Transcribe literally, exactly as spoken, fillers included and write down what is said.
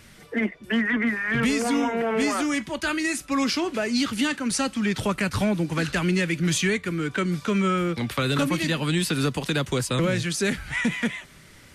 Bisous, bisous. Bisous, bisous. Et pour terminer ce polo show, bah, il revient comme ça tous les trois quatre ans. Donc on va le terminer avec Monsieur A comme, comme, comme, euh, enfin, la dernière fois qu'il est... est revenu, ça nous a porté la poisse. Hein. Ouais, je sais.